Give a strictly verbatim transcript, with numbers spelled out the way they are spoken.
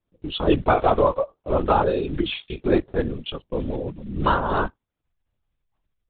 tu sei imparato ad andare in bicicletta in un certo modo, ma